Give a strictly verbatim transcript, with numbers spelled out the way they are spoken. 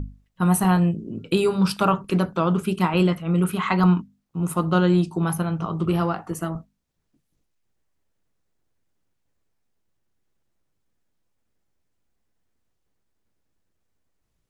فمثلا ايه يوم مشترك كده بتقعدوا فيه كعيلة تعملوا فيه حاجة م- مفضلة ليكوا مثلا تقضوا بيها وقت سوا؟